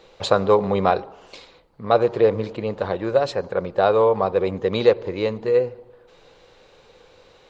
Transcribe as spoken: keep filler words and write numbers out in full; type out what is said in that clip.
pasando muy mal. Más de tres mil quinientas ayudas se han tramitado, más de veinte mil expedientes.